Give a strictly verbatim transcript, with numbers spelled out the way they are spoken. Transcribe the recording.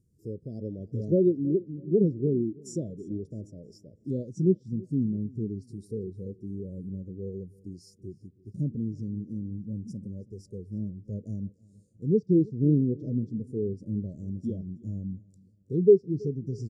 for a problem like this. Yeah. What, what has Ray said in response to all this stuff? Yeah, it's an interesting theme running through these two stories, right? The uh, you know the role of these the, the, the companies in, in when something like this goes wrong. But um, in this case, Ring, which I mentioned before, is owned by Amazon. Yeah. Um, they basically said that this is